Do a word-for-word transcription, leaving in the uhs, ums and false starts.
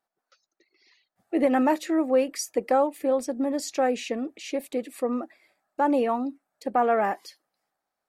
Within a matter of weeks, the Goldfields administration shifted from Buninyong to Ballarat.